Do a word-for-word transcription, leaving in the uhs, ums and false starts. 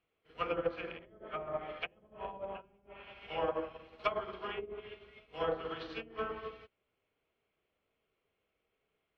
whether it's an uh, or cover three, or as a receiver.